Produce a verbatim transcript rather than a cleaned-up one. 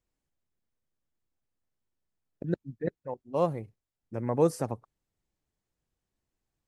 يا ابني نسيت والله. لما بص افكر